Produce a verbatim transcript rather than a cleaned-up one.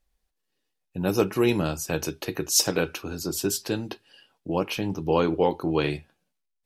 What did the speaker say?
"Another dreamer," said the ticket seller to his assistant, watching the boy walk away.